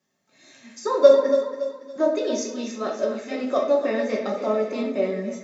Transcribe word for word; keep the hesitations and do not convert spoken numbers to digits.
so the the the thing is with like uh with helicopter parents and authoritarian parents